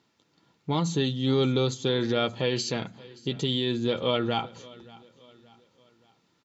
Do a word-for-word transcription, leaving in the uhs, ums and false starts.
Once you lose the patient, it is a wrap.